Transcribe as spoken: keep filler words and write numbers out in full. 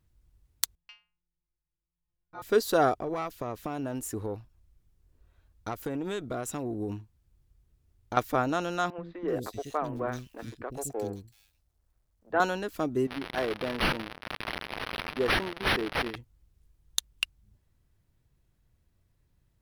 Afasu a ɔwɔ afaafa anan si hɔ. Afaanu ebaasa wowɔ mu. Afaanan no n'ahosu yɛ akokɔangua na sika kɔkɔɔ. Dan no ne fa beebi ayɛ dan sum. Dua sum bi si ekyir.